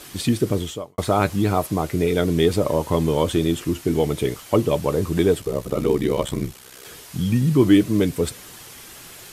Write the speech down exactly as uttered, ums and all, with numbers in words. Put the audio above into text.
de sidste par sæsoner, og så har de haft marginalerne med sig og kommet også ind i et slutspil, hvor man tænker, hold da op, hvordan kunne det lade sig gøre, for der lå de også sådan lige på vippen, men for